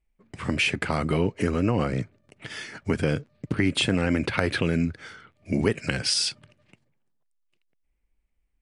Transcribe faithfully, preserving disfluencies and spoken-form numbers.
from Chicago, Illinois, with a preach and I'm entitling Witness.